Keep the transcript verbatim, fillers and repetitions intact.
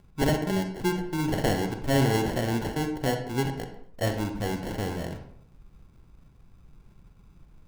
Reference to the panel and test list as in place.